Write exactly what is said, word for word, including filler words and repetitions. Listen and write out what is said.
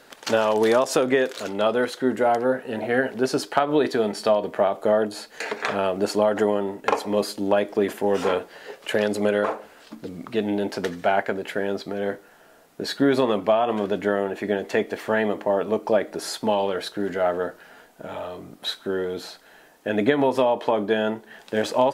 Now we also get another screwdriver in here. This is probably to install the prop guards. Um, this larger one is most likely for the transmitter, the, getting into the back of the transmitter. The screws on the bottom of the drone, if you're going to take the frame apart, look like the smaller screwdriver um, screws. And the gimbal's all plugged in. There's also